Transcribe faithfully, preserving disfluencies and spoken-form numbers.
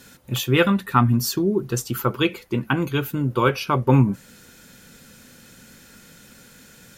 Erschwerend kam hinzu, dass die Fabrik den Angriffen deutscher Bomben